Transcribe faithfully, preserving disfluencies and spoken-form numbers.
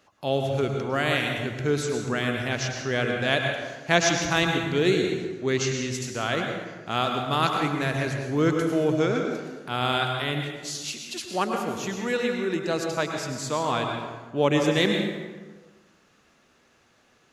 of her brand, her personal brand, and how she created that, how she came to be where she is today, uh, the marketing that has worked for her, uh, and she's just wonderful. She really, really does take us inside what is an empty